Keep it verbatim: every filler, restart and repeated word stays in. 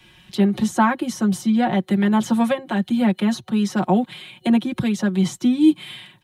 Jen Psaki, som siger, at man altså forventer, at de her gaspriser og energipriser vil stige